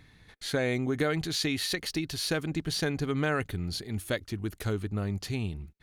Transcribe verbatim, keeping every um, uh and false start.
saying we're going to see sixty to seventy percent of Americans infected with COVID nineteen.